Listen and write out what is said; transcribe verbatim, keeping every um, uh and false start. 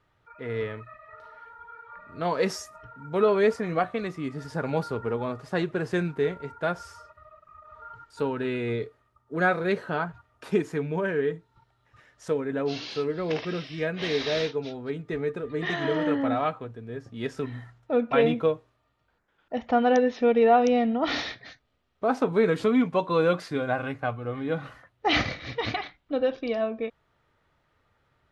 Eh, no, es... Vos lo ves en imágenes y dices es hermoso, pero cuando estás ahí presente, estás sobre una reja que se mueve sobre, la, sobre un agujero gigante que cae como veinte metros, veinte kilómetros para abajo, ¿entendés? Y es un Ok. pánico. Estándares de seguridad bien, ¿no? Más o menos, yo vi un poco de óxido en la reja, pero me dio... No te fías, ok.